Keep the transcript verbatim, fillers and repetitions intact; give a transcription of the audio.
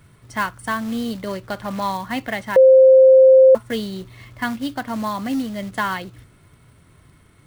ฉากสร้างหนี้โดยกทม.ให้ประชาชนฟรีทั้งที่กทม.ไม่มีเงินจ่าย